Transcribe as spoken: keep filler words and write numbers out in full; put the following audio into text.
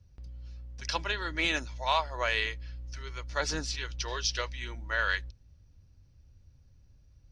The company remained in Hua, Hawaii through the presidency of George W. Merritt.